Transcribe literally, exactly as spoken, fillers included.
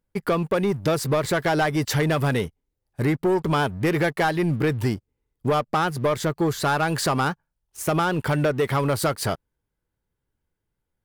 Company दस वर्षका लागि छैन भने, रिपोर्टमा दीर्घकालीन वृद्धि वा पाँच वर्षको सारांशमा समान खण्ड देखाउन सक्छ।